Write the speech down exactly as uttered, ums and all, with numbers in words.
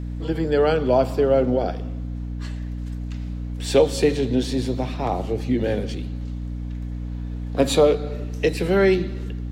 living their own life their own way. Self-centeredness is at the heart of humanity. And so it's a very